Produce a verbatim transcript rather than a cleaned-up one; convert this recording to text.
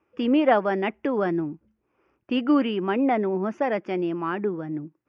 ತಿಮಿರವ ನಟ್ಟುವನು, ತಿಗುರಿ ಮಣ್ಣನು ಹೊಸ ರಚನೆ ಮಾಡುವನು.